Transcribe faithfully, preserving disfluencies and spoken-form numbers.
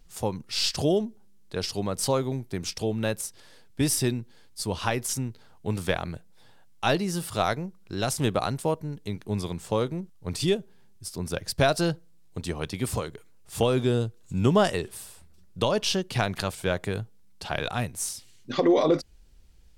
vom Strom, der Stromerzeugung, dem Stromnetz bis hin zu Heizen und Wärme. All diese Fragen lassen wir beantworten in unseren Folgen und hier ist unser Experte und die heutige Folge. Folge Nummer elf. Deutsche Kernkraftwerke Teil eins. Hallo alle